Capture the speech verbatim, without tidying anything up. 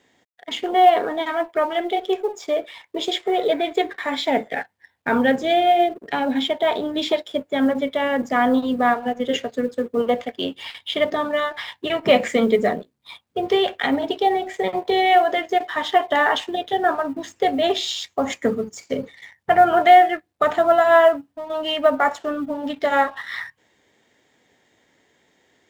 আসলে মানে আমার প্রবলেমটা কি হচ্ছে, বিশেষ করে এদের যে ভাষাটা, আমরা যে আ ভাষাটা ইংলিশের ক্ষেত্রে আমরা যেটা জানি বা আমরা যেটা সচরাচর বলে থাকি, সেটা তো আমরা ইউকে অ্যাক্সেন্ট এ জানি। কিন্তু এই আমেরিকান অ্যাক্সেন্ট এ ওদের যে ভাষাটা আসলে এটা না আমার বুঝতে বেশ কষ্ট হচ্ছে। কারণ ওদের কথা বলার ভঙ্গি বা বাচন ভঙ্গিটা